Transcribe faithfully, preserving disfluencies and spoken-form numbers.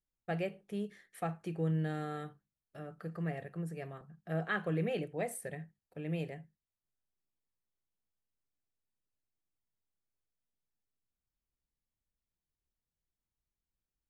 Spaghetti fatti con... eh, eh, co- com'era? Come si chiamava? Eh, ah, con le mele, può essere? Con le mele?